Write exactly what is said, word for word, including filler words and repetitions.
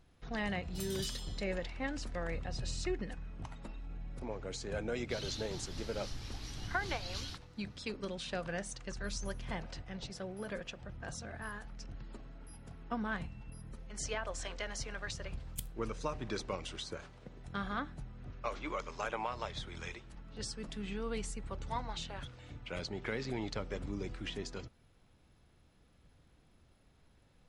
Planet used David Hansberry as a pseudonym. Come on, Garcia. I know you got his name, so give it up. Her name, you cute little chauvinist, is Ursula Kent, and she's a literature professor at... Oh my. In Seattle, Saint Denis University. Where the floppy disk bombs were set. Uh-huh. Oh, you are the light of my life, sweet lady. Je suis toujours ici pour toi, mon cher. Drives me crazy when you talk that voulez coucher stuff.